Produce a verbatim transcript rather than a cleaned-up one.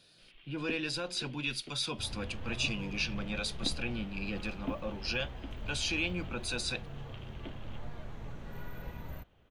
Его реализация будет способствовать упрочению режима нераспространения ядерного оружия, расширению процесса